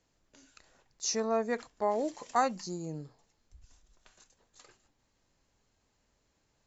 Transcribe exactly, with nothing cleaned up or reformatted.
человек паук один